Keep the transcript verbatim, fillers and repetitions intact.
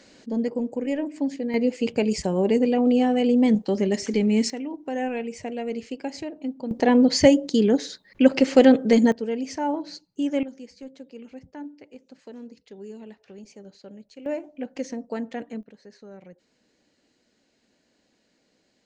donde concurrieron funcionarios fiscalizadores de la Unidad de Alimentos de la Seremía de Salud para realizar la verificación, encontrando seis kilos, los que fueron desnaturalizados, y de los dieciocho kilos restantes, estos fueron distribuidos a las provincias de Osorno y Chiloé, los que se encuentran en proceso de retiro.